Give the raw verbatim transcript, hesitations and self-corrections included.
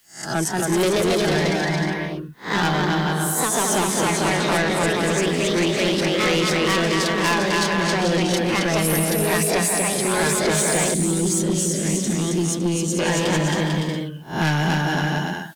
All these ways